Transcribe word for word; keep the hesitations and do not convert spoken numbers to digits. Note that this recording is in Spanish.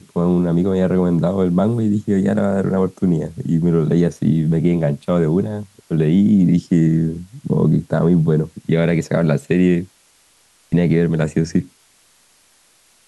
Fue un amigo que me había recomendado el manga y dije, ya le voy a dar una oportunidad. Y me lo leí así, me quedé enganchado de una. Lo leí y dije, oh, que estaba muy bueno. Y ahora que sacaron la serie, tenía que vermela sí o sí.